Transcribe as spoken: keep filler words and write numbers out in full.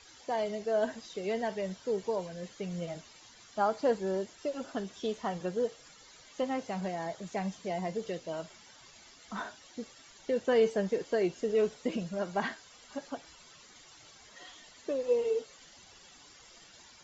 在那个学院那边度过我们的新年，然后确实就很凄惨，可是现在想回来想起来还是觉得啊，就, 就这一生就这一次就行了吧。对。